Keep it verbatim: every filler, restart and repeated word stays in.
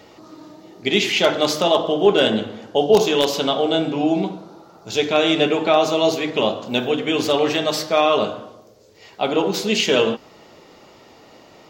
Když však nastala povodeň, obořila se na onen dům, řeka jej nedokázala zvyklat, neboť byl založen na skále. A kdo uslyšel,